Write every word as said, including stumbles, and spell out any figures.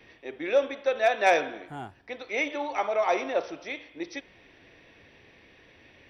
विलंबित न्याय न्याय नुहे किंतु यही जो आमर आईन आसुची निश्चित